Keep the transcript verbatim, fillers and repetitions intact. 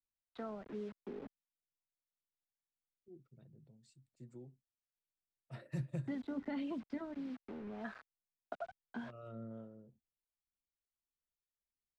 旧衣服。凸出来的东西，蜘蛛。蜘蛛可以旧衣服吗？呃，